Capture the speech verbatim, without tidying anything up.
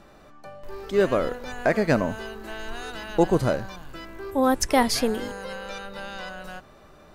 কি ব্যাপার, একা কেন? ও কোথায়? ও আজকে আসেনি।